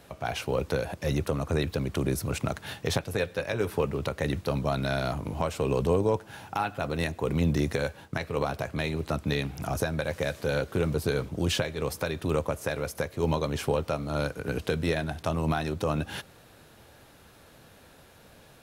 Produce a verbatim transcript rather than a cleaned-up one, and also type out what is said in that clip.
Kapás volt Egyiptomnak, az egyiptomi turizmusnak. És hát azért előfordultak Egyiptomban hasonló dolgok. Általában ilyenkor mindig megpróbálták megjutatni az embereket, különböző újságíró sztari túrokat szerveztek. Jó magam is voltam több ilyen tanulmányúton.